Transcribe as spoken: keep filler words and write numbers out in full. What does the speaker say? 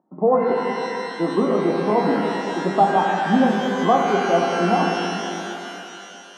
Important. The root of this problem is the fact that you don't love yourself enough.